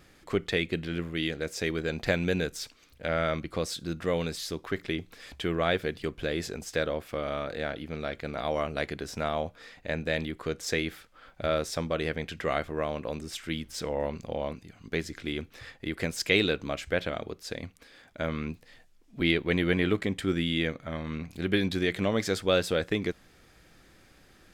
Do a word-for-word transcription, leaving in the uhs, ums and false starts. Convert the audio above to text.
could take a delivery, let's say within ten minutes, um, because the drone is so quickly to arrive at your place instead of uh, yeah even like an hour like it is now, and then you could save uh, somebody having to drive around on the streets, or or basically you can scale it much better, I would say. Um, we when you when you look into the um, a little bit into the economics as well, so I think it